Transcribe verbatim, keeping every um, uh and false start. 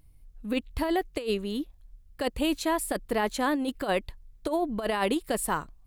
विठ्ठल तेंवि कथेच्या सत्राच्या निकट तो बराडि कसा